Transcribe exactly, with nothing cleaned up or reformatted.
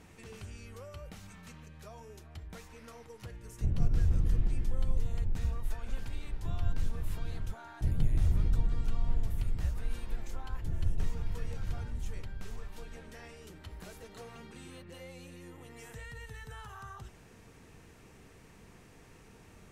Be a hero, you can get the gold. Breaking all the records they thought never could be broke. Yeah, do it for your people, do it for your pride. And you're never gonna know if you never even try. Do it for your country, do it for your name. Cause there's gonna be a day when you're